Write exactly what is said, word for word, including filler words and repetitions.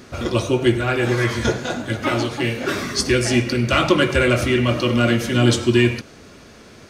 La Coppa Italia direi che è il caso che stia zitto. Intanto mettere la firma a tornare in finale scudetto.